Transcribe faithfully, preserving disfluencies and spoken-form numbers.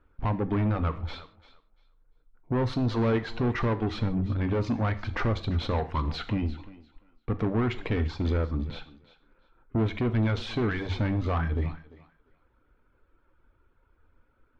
Probably none of us. Wilson's leg still troubles him, and he doesn't like to trust himself on ski. But the worst case is Evans, who is giving us serious anxiety.